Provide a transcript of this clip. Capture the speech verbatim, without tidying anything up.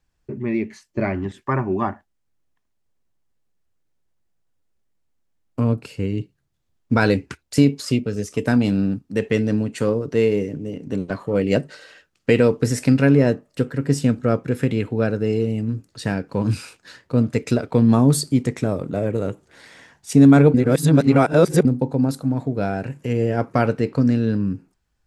medio extraños para jugar. Ok. Vale. Sí, sí, pues es que también depende mucho de, de, de la jugabilidad. Pero pues es que en realidad yo creo que siempre va a preferir jugar de, mm, o sea, con, con tecla, con mouse y teclado, la verdad. Sin embargo, digo, eso me motiva un poco más como a jugar, eh, aparte con el,